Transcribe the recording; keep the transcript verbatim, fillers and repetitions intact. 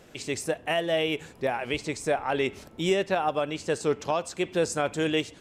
wichtigste L A, der wichtigste Alliierte, aber nichtsdestotrotz gibt es natürlich